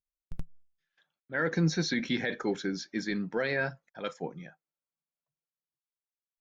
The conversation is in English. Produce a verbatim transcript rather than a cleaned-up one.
American Suzuki headquarters is in Brea, California.